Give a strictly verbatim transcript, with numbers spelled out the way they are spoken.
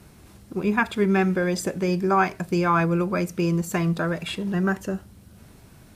What you have to remember is that the light of the eye will always be in the same direction, no matter